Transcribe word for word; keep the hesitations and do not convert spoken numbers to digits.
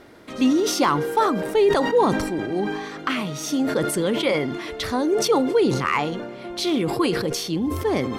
理想放飞的沃土，爱心和责任成就未来，智慧和勤奋